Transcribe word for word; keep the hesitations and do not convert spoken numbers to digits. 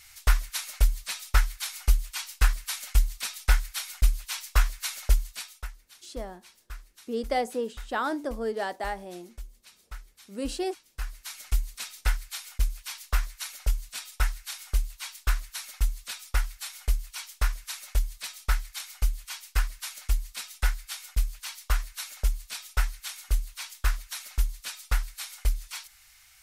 भीतर से शांत हो जाता है। विशेष